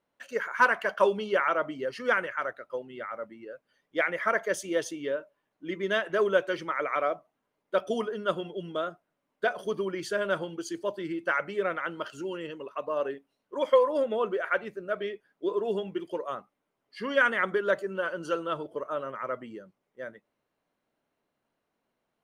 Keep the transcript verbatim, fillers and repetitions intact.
نحكي حركة قومية عربية. شو يعني حركة قومية عربية؟ يعني حركة سياسية لبناء دولة تجمع العرب، تقول إنهم أمة، تأخذ لسانهم بصفته تعبيرا عن مخزونهم الحضاري. روحوا اقروهم هول بأحاديث النبي واقروهم بالقرآن. شو يعني عم بيقول لك إنا أنزلناه قرآنا عربيا؟ يعني